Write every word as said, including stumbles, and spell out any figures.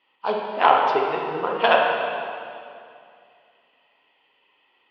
I have taken it into my head.